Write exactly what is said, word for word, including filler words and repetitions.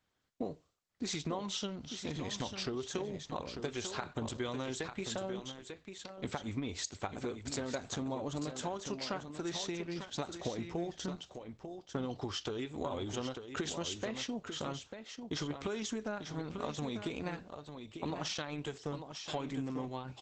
Well, this is nonsense. This is it's not true at all. It's not true. They just happen to be on those episodes. In fact, you've missed the fact that Pterodactyl Mike was on the title track for this series, so that's quite important. And Uncle Steve, well, he was on a Christmas special, so you should be pleased with that. I don't know what you're getting at. I'm not ashamed of them hiding them away.